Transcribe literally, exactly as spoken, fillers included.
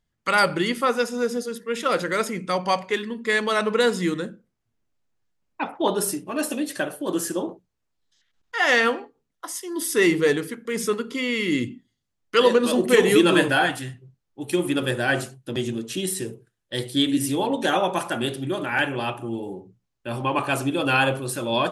Pra abrir e fazer essas exceções pro Ancelotti. Agora sim, tá o papo que ele não quer morar no Brasil, né? Ah, foda-se. Honestamente, cara, foda-se, não? É, um- assim, não sei, velho. Eu fico pensando que pelo É, menos um o que eu vi, na período. verdade, o que eu vi, na verdade, também de notícia, é que eles iam alugar um apartamento milionário lá pro, pra arrumar uma casa milionária pro Ancelotti.